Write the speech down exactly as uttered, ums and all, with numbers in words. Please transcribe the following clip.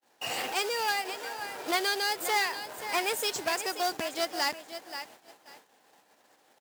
Anyone nanonood sa N S H Basketball Page at Live